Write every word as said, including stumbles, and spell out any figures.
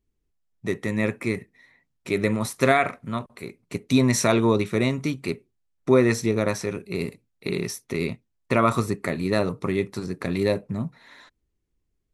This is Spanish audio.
de tener que, que demostrar, ¿no? Que, que tienes algo diferente y que puedes llegar a hacer eh, este, trabajos de calidad o proyectos de calidad, ¿no?